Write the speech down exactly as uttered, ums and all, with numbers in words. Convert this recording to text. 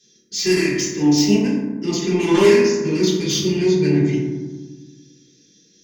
ser extensiva dels familiars de les persones beneficiàries.